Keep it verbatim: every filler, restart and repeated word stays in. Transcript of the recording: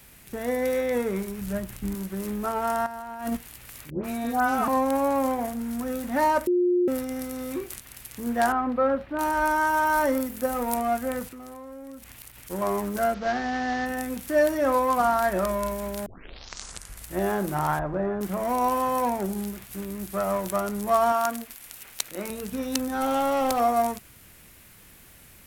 say that you've been mine. When I'm home with happy, down beside the water flows, along the banks of the Ohio. And I went home between twelve and one, thinking of